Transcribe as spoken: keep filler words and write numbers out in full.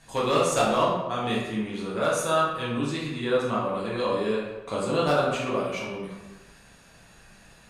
خدا سلام، من مهدی میرزاده هستم. امروز یکی دیگر از مقاله های آقای کاظم قلمچی رو برای شما میخونم.